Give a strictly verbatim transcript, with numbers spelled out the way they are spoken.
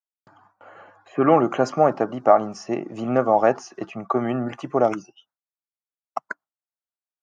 Selon le classement établi par l'Insee, Villeneuve-en-Retz est une commune multipolarisée.